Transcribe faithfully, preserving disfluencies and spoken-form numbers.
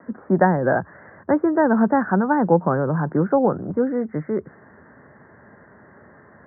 是期待的。那现在的话，在韩的外国朋友的话，比如说我们就是只是